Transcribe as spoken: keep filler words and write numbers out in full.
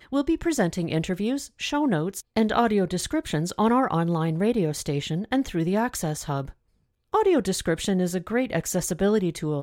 We'll be presenting interviews, show notes, and audio descriptions on our online radio station and through the Access Hub. Audio description is a great accessibility tool